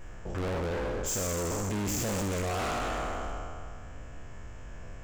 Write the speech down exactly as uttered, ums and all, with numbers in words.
a little bit. So these tend to be a lot